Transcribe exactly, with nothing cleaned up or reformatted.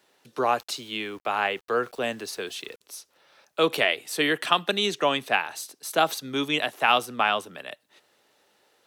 brought to you by Birkeland Associates. Okay, so your company is growing fast. Stuff's moving a thousand miles a minute.